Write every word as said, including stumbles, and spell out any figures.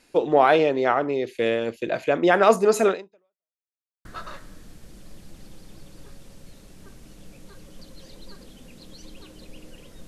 ذوق معين يعني في في الافلام، يعني قصدي مثلا انت.